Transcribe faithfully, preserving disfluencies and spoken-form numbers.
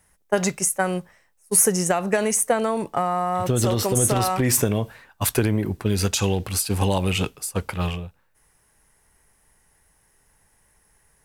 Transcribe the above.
Tadžikistan susedí s Afganistanom a to je to celkom sa... To je prísne, no. A vtedy mi úplne začalo proste v hlave, že sakra, že